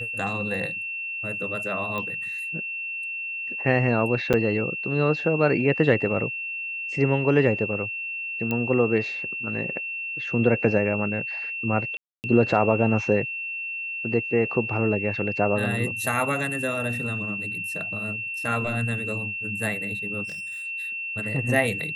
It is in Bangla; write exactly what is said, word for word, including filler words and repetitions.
তাহলে হয়তো বা যাওয়া হবে। হ্যাঁ হ্যাঁ, অবশ্যই যাইও। তুমি অবশ্য আবার ইয়েতে যাইতে পারো, শ্রীমঙ্গলে যাইতে পারো। শ্রীমঙ্গলও বেশ মানে সুন্দর একটা জায়গা, মানে তোমার গুলো চা বাগান আছে, তো দেখতে খুব ভালো লাগে আসলে চা বাগান আহ, এই গুলো। চা বাগানে যাওয়ার আসলে আমার অনেক ইচ্ছা, কারণ চা বাগানে আমি কখনো যাই নাই সেভাবে, মানে যাই নাই।